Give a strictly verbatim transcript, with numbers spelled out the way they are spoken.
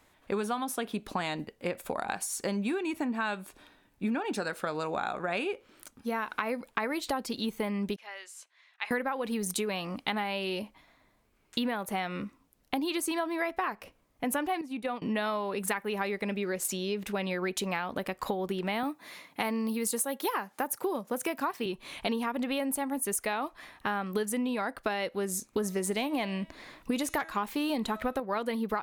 It was almost like he planned it for us. And you and Ethan have, you've known each other for a little while, right? Yeah, I I reached out to Ethan because I heard about what he was doing, and I emailed him, and he just emailed me right back. And sometimes you don't know exactly how you're going to be received when you're reaching out, like a cold email. And he was just like, yeah, that's cool. Let's get coffee. And he happened to be in San Francisco, um, lives in New York, but was was visiting. And we just got coffee and talked about the world. And he brought